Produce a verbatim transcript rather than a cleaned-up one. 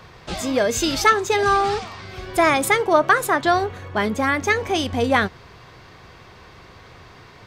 机游戏上线喽！在三国巴萨中，玩家将可以培养